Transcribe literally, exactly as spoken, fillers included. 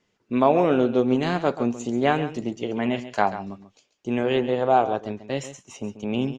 Ma uno lo dominava consigliandogli di rimaner calmo, di non rilevar la tempesta di sentimenti